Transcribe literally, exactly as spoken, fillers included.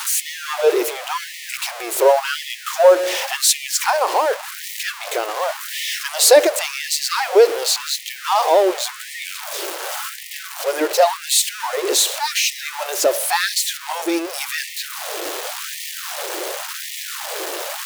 fear of it. If you don't, it can be thrown out in court. And so it's kind of hard. It can be kind of hard. And the second thing is, is eyewitnesses do not always agree when they're telling the story, especially when it's a fast-moving event.